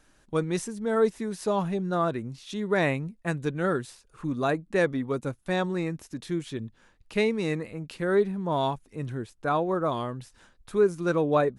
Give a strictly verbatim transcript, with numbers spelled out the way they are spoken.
When Missus Merrithew saw him nodding, she rang, and the nurse, who, like Debbie, was a family institution, came in and carried him off in her stalwart arms to his little white